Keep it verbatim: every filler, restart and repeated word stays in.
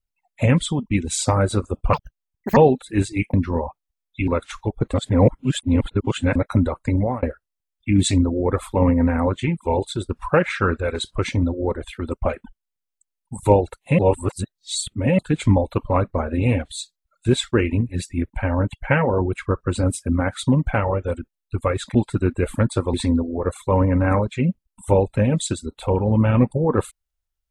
Amps would be the size of the pipe. Volts is E can draw. Electrical potential is a conducting wire. Using the water flowing analogy, volts is the pressure that is pushing the water through the pipe. Volt is voltage multiplied by the amps. This rating is the apparent power, which represents the maximum power that a device can to the difference of using the water flowing analogy. Volt amps is the total amount of water